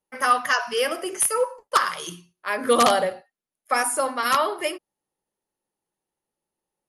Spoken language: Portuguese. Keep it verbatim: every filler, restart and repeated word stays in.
cortar o cabelo tem que ser o pai. Agora, passou mal, vem